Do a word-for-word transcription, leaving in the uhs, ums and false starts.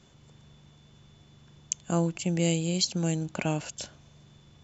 а у тебя есть майнкрафт